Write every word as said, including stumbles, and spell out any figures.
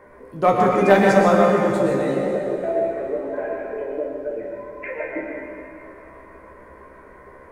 Doctor की जाने समानों की बुक्स ले रहे हैं।